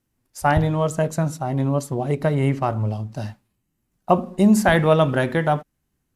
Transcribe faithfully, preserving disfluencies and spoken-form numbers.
Sine inverse x and sine inverse Y का यही formula होता है। अब इन साइड वाला ब्रैकेट आप